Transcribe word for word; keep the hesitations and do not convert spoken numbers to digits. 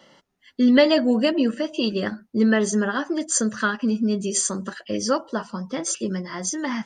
Lmal agugam yufa tili, lemmer zemreɣ ad ten-id-sneṭqeɣ akken i ten-id-yessenṭeq Esope, La Fontaine, Sliman Ɛazem, ahat